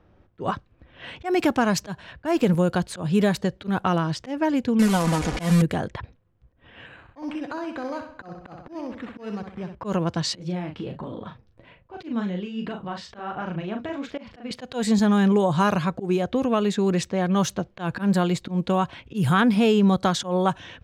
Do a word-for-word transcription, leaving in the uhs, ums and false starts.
Ja mikä parasta, kaiken voi katsoa hidastettuna ala-asteen välitunnilla omalta kännykältä. Onkin aika lakkauttaa puolustusvoimat ja korvata se jääkiekolla. Kotimainen liiga vastaa armeijan perustehtävistä, toisin sanoen luo harhakuvia turvallisuudesta ja nostattaa kansallistuntoa ihan heimotasolla,